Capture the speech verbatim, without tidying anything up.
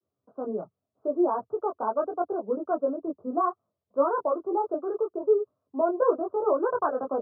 ଦର୍ଶନୀୟ। ସେହି ଆର୍ଥିକ କାଗଜପତ୍ର ଗୁଡ଼ିକ ଯେମିତି ଥିଲା, ଜଣାପଡ଼ୁଥିଲା ସେଗୁଡ଼ିକୁ କେହି ମନ୍ଦ ଉଦ୍ଦେଶ୍ୟରେ ଓଲଟ ପାଲଟ କରି